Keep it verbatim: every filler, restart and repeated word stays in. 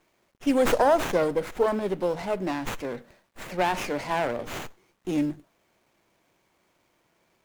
He was also the formidable headmaster Thrasher Harris in